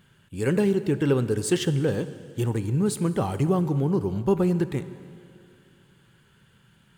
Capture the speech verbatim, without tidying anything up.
இரண்டாயிரத்து எட்டுல வந்த ரிசெஷன்ல என்னோட இன்வெஸ்ட்மெண்ட் அடி வாங்குமோன்னு ரொம்ப பயந்துட்டேன்.